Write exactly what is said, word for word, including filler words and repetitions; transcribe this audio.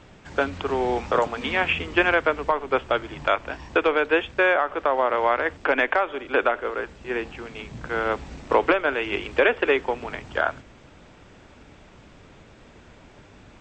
pentru România și, în genere, pentru pactul de stabilitate. Se dovedește, a câta oară oare, că necazurile, dacă vreți, regiunii, că problemele ei, interesele ei comune chiar,